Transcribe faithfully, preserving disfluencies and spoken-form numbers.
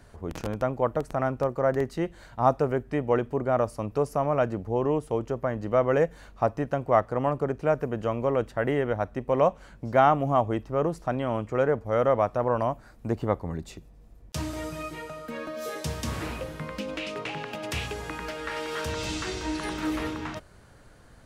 कटक स्थानांतर करा जायछि। आहत व्यक्ति बलिपुर गाँव संतोष सामल आज भोरू शौच पर जिबा बेले हाथी तांको आक्रमण करथिला। तेबे जंगल छाड़ी एबे हाथीपल गाँ मुहा होइथिबारु स्थानीय अंचल में भयर वातावरण देखा मिली।